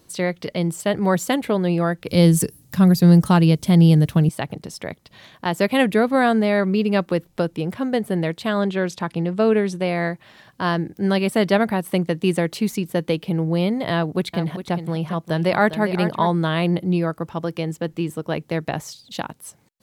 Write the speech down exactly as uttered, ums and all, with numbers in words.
district in more central New York is Congresswoman Claudia Tenney in the twenty-second district. Uh, so I kind of drove around there, meeting up with both the incumbents and their challengers, talking to voters there. Um, and like I said, Democrats think that these are two seats that they can win, uh, which can uh, which definitely can help them. They are targeting them. They are tar- all nine New York Republicans, but these look like their best shots.